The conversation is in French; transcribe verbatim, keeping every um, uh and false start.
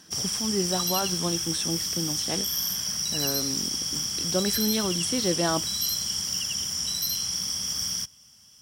Profond désarroi devant les fonctions exponentielles. Euh, dans mes souvenirs au lycée, j'avais un